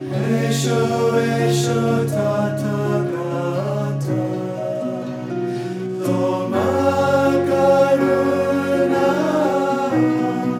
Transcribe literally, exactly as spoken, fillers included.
এসো এসো তথাগতা, তোমার